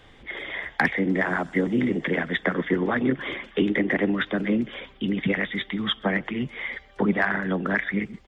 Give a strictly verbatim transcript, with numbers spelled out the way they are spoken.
A senda peonil entre a Bestarroz e o Baño, e intentaremos tamén iniciar as estios para que poida alongarse